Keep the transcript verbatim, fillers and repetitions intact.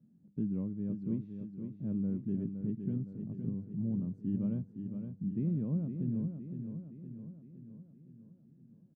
bidrag via Swish eller blivit patrons, alltså månadsgivare. Det gör att vi nu